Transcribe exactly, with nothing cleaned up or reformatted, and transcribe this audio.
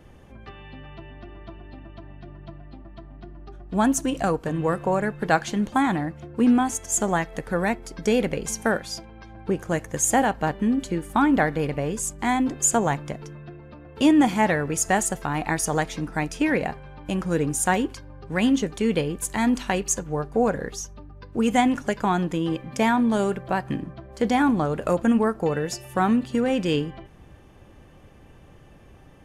Once we open Work Order Production Planner, we must select the correct database first. We click the Setup button to find our database and select it. In the header, we specify our selection criteria, including site, range of due dates, and types of work orders. We then click on the Download button to download open work orders from Q A D